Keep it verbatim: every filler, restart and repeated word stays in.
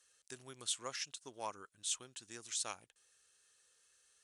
Then we must rush into the water and swim to the other side.